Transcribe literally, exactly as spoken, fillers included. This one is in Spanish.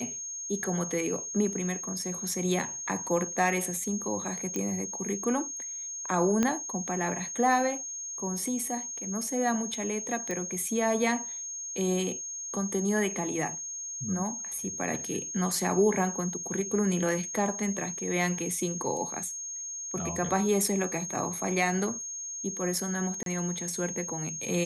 Y como te digo, mi primer consejo sería acortar esas cinco hojas que tienes de currículum a una con palabras clave, concisas, que no se vea mucha letra, pero que sí haya eh, contenido de calidad, Mm. ¿no? Así para que no se aburran con tu currículum ni lo descarten tras que vean que es cinco hojas. Porque Ah, ok. capaz y eso es lo que ha estado fallando y por eso no hemos tenido mucha suerte con, eh,